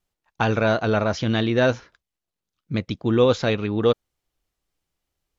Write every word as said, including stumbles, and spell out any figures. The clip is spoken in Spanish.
al ra- a la racionalidad meticulosa y rigurosa